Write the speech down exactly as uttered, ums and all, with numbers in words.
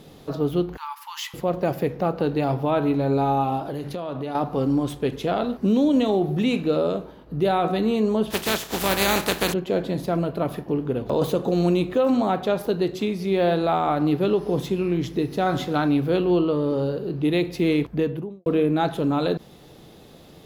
Ați văzut că a fost și foarte afectată de avariile la rețeaua de apă în mod special. Nu ne obligă de a veni în mod special și cu variante pentru ceea ce înseamnă traficul greu. O să comunicăm această decizie la nivelul Consiliului Județean și la nivelul Direcției de Drumuri Naționale.